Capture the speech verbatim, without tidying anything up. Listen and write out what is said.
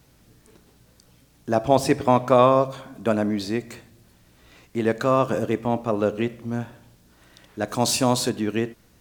La pensée prend corps dans la musique et le corps répond par le rythme, la conscience du rythme